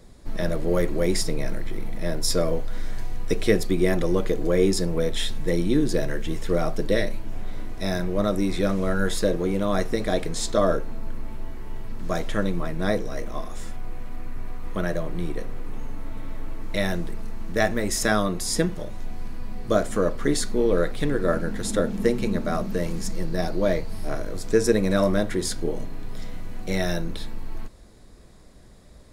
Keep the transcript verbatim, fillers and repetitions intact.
and avoid wasting energy. And so the kids began to look at ways in which they use energy throughout the day. And one of these young learners said, well, you know, I think I can start by turning my nightlight off when I don't need it. And that may sound simple, but for a preschool or a kindergartner to start thinking about things in that way. Uh, I was visiting an elementary school, and